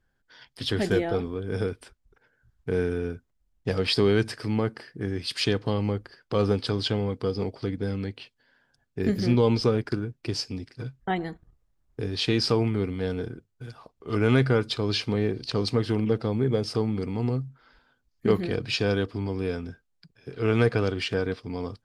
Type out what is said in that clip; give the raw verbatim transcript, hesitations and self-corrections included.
Birçok Hadi sebepten ya. dolayı. Evet. Ee, Ya işte o eve tıkılmak, e, hiçbir şey yapamamak, bazen çalışamamak, bazen okula gidememek. Hı E, bizim hı. doğamıza aykırı kesinlikle. Aynen. E, şeyi savunmuyorum yani. E, ölene kadar çalışmayı, çalışmak zorunda kalmayı ben savunmuyorum ama Hı yok hı. ya bir şeyler yapılmalı yani. E, ölene kadar bir şeyler yapılmalı.